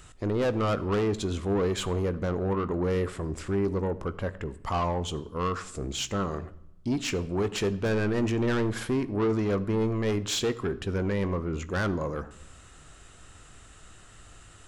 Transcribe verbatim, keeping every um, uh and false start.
And he had not raised his voice when he had been ordered away from three little protective piles of earth and stone, each of which had been an engineering feat worthy of being made sacred to the name of his grandmother.